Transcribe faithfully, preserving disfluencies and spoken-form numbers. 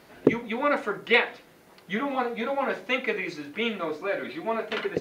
You, you want to forget. You don't want, you don't want to think of these as being those letters. You want to think of this